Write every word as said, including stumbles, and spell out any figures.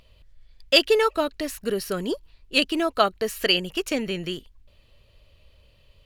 Echinocactus grusonii Echinocactus శ్రేణికి చెందింది.